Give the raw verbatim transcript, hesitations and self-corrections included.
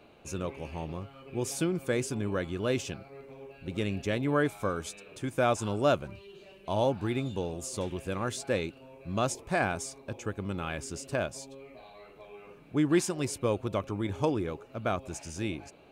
in Oklahoma will soon face a new regulation. Beginning January first, two thousand eleven, all breeding bulls sold within our state must pass a trichomoniasis test. We recently spoke with Doctor Reed Holyoke about this disease.